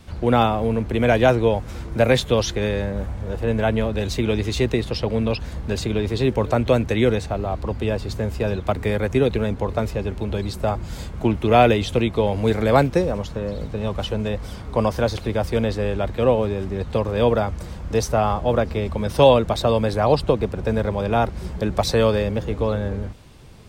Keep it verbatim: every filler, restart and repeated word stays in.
Una, un primer hallazgo de restos que proceden del año del siglo diecisiete y estos segundos del siglo dieciséis y por tanto anteriores a la propia existencia del Parque de Retiro, que tiene una importancia desde el punto de vista cultural e histórico muy relevante. Hemos tenido ocasión de conocer las explicaciones del arqueólogo y del director de obra de esta obra que comenzó el pasado mes de agosto, que pretende remodelar el Paseo de México en el